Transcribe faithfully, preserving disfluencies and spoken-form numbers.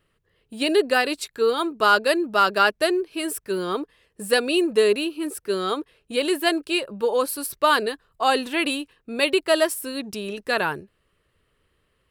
یِنہٕ گَرٕچ کٲم باغن باغاتن ہٕنٛز کٲم زٔمیٖن دٲری ہٕنٛز کٲم ییٚلہِ زن کہِ بہٕ اوسُس پانہٕ آلریڈی میڈکلس سۭتۍ ڈیٖل کران۔